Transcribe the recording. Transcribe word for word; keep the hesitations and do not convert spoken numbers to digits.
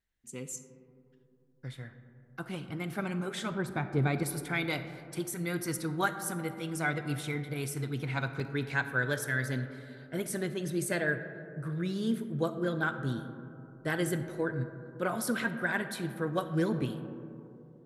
Exists. For sure. Okay, and then from an emotional perspective, I just was trying to take some notes as to what some of the things are that we've shared today so that we can have a quick recap for our listeners. And I think some of the things we said are grieve what will not be. That is important, but also have gratitude for what will be.